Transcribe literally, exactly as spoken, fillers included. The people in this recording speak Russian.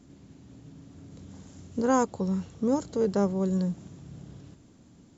дракула мертвый довольный